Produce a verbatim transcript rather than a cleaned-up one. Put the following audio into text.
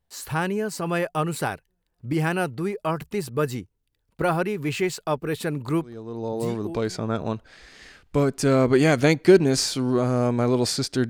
स्थानीय समयअनुसार बिहान दुई अठतिस बजी प्रहरी विशेष operation group a little all over the place on that one. But uh, but yeah, thank goodness uh, my little sister